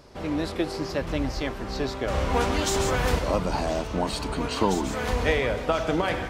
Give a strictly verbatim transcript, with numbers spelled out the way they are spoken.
This good since that thing in San Francisco. The other half wants to control you. Hey, uh, Doctor Mike.